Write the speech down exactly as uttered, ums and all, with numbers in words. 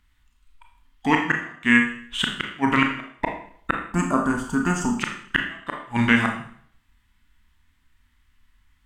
ਕੁੱਲ ਮਿਲਾ ਕੇ ਸਿੱਧੇ ਮੁੱਢਲੇ ਵਿਅਕਤੀ ਅਤੇ ਸਥਿਤੀ ਸੂਚਕ ਹੁੰਦੇ ਹਨ।